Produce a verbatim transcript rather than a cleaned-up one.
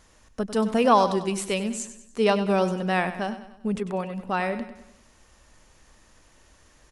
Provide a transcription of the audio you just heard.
But don't they all do these things, the young girls in America? Winterbourne inquired.